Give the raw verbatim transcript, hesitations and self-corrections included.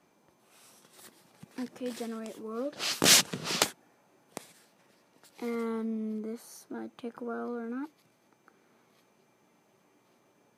Okay, generate world. And this might take a while or not.